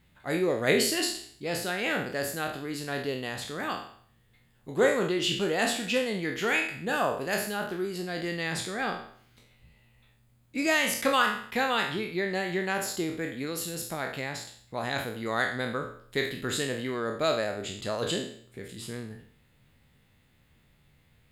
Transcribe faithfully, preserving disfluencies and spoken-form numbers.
Are you a racist? Yes, I am, but that's not the reason I didn't ask her out. Well, great one. Did she put estrogen in your drink? No, but that's not the reason I didn't ask her out. You guys, come on, come on. You, you're not, you're not stupid. You listen to this podcast. Well, half of you aren't. Remember, fifty percent of you are above average intelligent. fifty percent.